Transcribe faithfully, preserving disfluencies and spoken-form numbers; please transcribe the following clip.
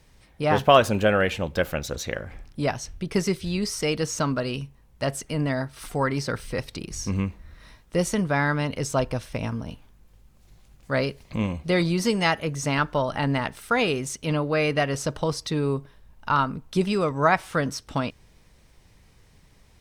Yeah. There's probably some generational differences here. Yes, because if you say to somebody that's in their forties or fifties, mm-hmm. this environment is like a family, right? Mm. They're using that example and that phrase in a way that is supposed to um, give you a reference point.